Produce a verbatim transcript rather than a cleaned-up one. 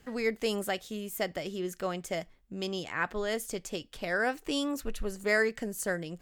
weird things, like he said that he was going to Minneapolis to take care of things, which was very concerning.